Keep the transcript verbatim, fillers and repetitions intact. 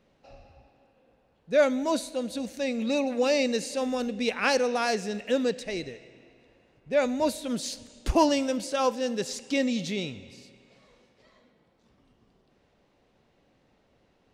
There are Muslims who think Lil Wayne is someone to be idolized and imitated. There are Muslims pulling themselves into skinny jeans.